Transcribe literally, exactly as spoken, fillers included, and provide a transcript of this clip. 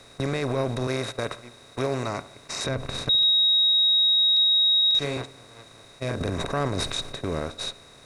You may well believe that we will not accept such change that had been promised to us.